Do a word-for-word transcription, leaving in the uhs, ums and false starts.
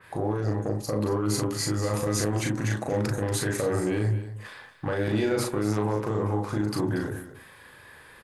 coisa no computador, se eu precisar fazer um tipo de conta que eu não sei fazer. A maioria das coisas eu vou pro, eu vou pro YouTube, velho.